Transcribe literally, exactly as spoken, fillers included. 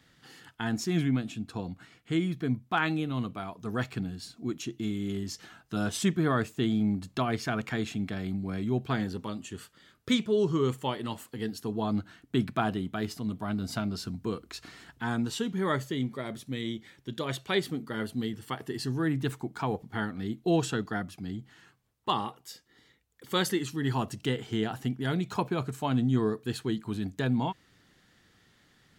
And seeing as we mentioned Tom, he's been banging on about The Reckoners, which is the superhero-themed dice allocation game where you're playing as a bunch of people who are fighting off against the one big baddie based on the Brandon Sanderson books. And the superhero theme grabs me, the dice placement grabs me, the fact that it's a really difficult co-op apparently also grabs me. But firstly, it's really hard to get here. I think the only copy I could find in Europe this week was in Denmark.